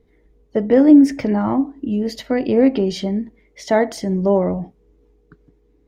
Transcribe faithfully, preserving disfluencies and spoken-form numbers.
The Billings Canal, used for irrigation, starts in Laurel.